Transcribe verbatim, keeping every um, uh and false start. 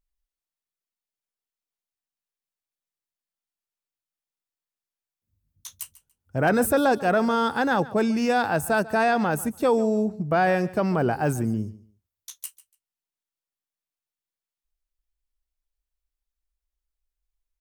Ranar Sallah ƙarama ana kwalliya a sa kaya masu kyau bayan kammala azumi.